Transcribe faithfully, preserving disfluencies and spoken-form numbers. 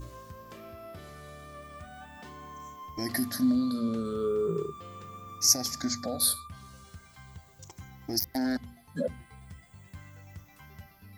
Bah, que tout le monde euh, sache ce que je pense. Parce que